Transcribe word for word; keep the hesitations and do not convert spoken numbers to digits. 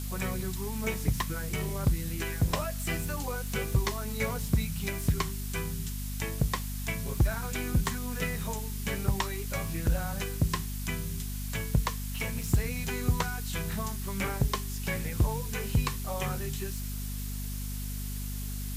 For now your rumors explain who I believe. What is the worth of the one you're speaking to? What value do they hold in the weight of your life? Can they save you out your compromise? Can they hold the heat or are they just